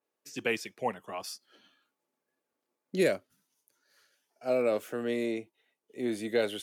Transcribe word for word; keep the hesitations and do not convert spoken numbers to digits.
the basic point across. Yeah. I don't know. For me, it was, you guys were